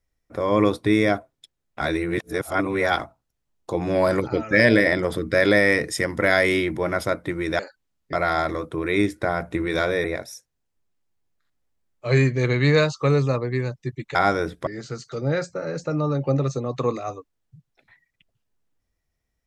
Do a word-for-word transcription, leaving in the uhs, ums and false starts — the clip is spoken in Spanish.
todos los días. A vivir de familia, como en los Claro. hoteles, en los hoteles siempre hay buenas actividades para los turistas, actividades diarias. Oye, de bebidas, ¿cuál es la bebida típica? Ah, Que dices, con esta, esta no la encuentras en otro lado.